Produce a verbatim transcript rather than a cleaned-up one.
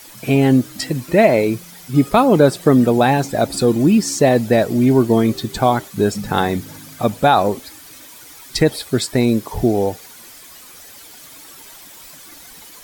And today, if you followed us from the last episode, we said that we were going to talk this time about tips for staying cool